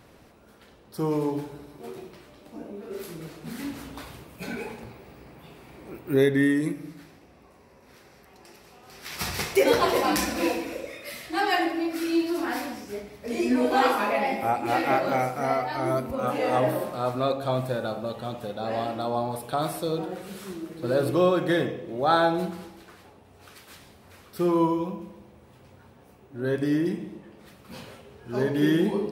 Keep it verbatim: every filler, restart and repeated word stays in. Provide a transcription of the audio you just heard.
two, ready. I, I, I, I, I, I've not counted, I've not counted. That one, that one was cancelled. So let's go again. One, two, ready, ready.